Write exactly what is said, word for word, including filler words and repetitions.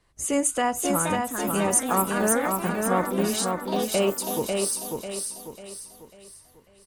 Since that time, Since that time he has authored and published eight books.